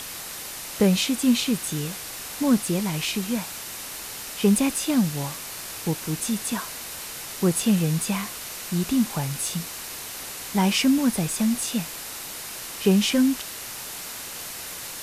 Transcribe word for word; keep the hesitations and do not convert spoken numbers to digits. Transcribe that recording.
本是尽是劫，末劫来是愿。人家欠我，我不计较；我欠人家，一定还清。来生莫再相欠。人生